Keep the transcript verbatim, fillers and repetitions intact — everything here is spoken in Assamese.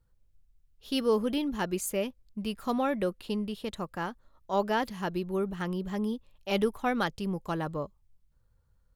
সি বহুদিন ভাবিছে দিখমৰ দক্ষিণ দিশে থকা অগাধ হাবিবোৰ ভাঙি ভাঙি এডোখৰ মাটি মোকলাব